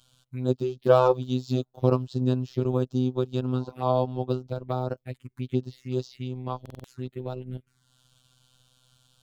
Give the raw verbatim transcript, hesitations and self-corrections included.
نتیجہ آو یہ زِ خُرم سٕنٛدٮ۪ن شروٗعٲتی ؤرۍیَن منٛز آو مُغل دربار اکہِ پیچیدٕ سیٲسی ماحول سۭتۍ ولنہٕ۔